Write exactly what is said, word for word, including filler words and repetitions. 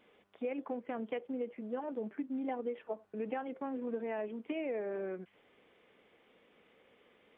qui, elle, concerne quatre mille étudiants, dont plus de mille heures des choix. Le dernier point que je voudrais ajouter, euh,